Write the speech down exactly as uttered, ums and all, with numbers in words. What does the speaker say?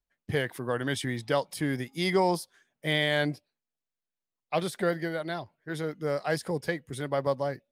pick for Gardner Minshew. He's dealt to the Eagles, and I'll just go ahead and get it out now. Here's a, the ice cold take presented by Bud Light.